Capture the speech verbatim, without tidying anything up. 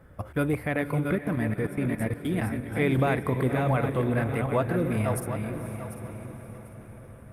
lo dejará completamente sin energía. El barco queda muerto durante cuatro días.